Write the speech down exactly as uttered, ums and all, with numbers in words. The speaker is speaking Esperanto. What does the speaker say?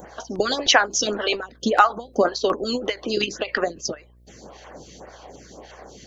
bonan ŝancon rimarki alvokon sur unu de tiuj frekvencoj.